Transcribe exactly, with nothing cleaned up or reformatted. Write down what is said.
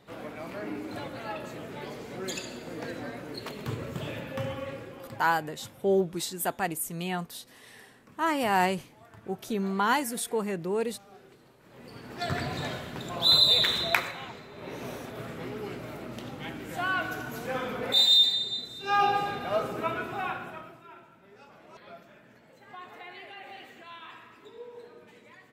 Roubos, desaparecimentos. Ai, ai, o que mais os corredores...